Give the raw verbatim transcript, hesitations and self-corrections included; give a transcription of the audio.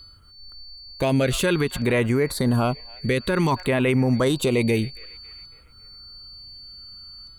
Commercial ਵਿੱਚ graduate Sinha ਬਿਹਤਰ ਮੌਕਿਆਂ ਲਈ ਮੁੰਬਈ ਚਲੇ ਗਈ।